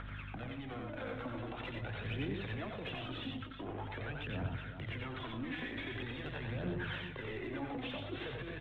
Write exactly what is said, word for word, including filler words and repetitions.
Mon minimum, euh, quand vous embarquez les passagers, ça met en confiance aussi au cœur. Et puis bien entendu, fait plaisir, c'est agréable et met en confiance.